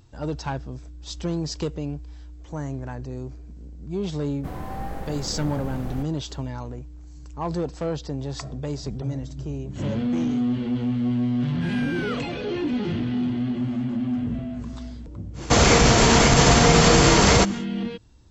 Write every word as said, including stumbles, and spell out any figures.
Other type of string skipping playing that I do, usually based somewhat around diminished tonality. I'll do it first in just the basic diminished key, fret B.